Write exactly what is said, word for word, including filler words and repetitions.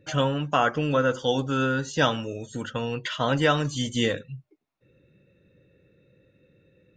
称把中国的投资项目俗称长江基金。